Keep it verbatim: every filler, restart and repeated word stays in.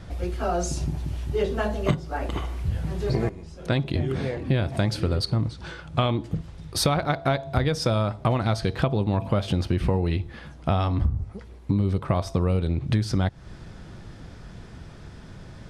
because there's nothing else like it. And just like you said, thank you. Yeah, thanks for those comments. Um, so I, I, I guess uh, I want to ask a couple of more questions before we um, move across the road and do some activities.